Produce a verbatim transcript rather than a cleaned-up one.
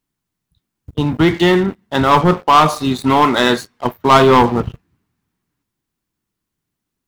In Britain, an overpass is known as a flyover.